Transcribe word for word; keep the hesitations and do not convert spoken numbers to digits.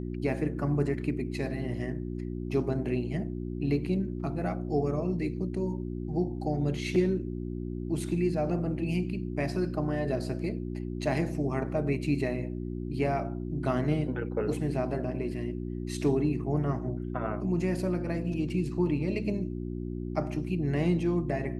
या फिर कम बजट की पिक्चरें हैं जो बन रही हैं, लेकिन अगर आप ओवरऑल देखो तो वो कॉमर्शियल उसके लिए ज़्यादा बन रही हैं कि पैसा कमाया जा सके, चाहे फुहारता बेची जाए या गाने उसमें ज़्यादा डाले जाएं, स्टोरी हो ना हो। हाँ। तो मुझे ऐसा लग रहा है कि ये चीज़ हो रही है, लेकिन अब चूंकि नए जो डायरेक्टर